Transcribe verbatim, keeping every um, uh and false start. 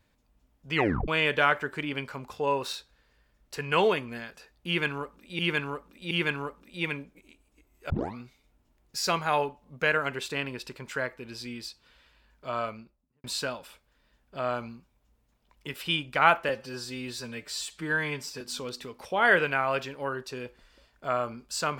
The only way a doctor could even come close to knowing that, even, even, even, even, um, somehow better understanding is to contract the disease um, himself. Um, if he got that disease and experienced it so as to acquire the knowledge in order to um, somehow